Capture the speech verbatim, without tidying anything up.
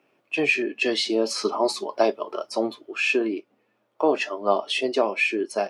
正是这些祠堂所代表的宗族势力，构成了宣教士在